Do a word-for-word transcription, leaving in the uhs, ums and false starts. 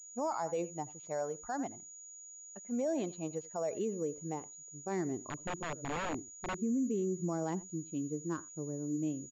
nor are they necessarily permanent. A chameleon changes color easily to match its environment or temporal environment, but a human being's more lasting change is not so readily made.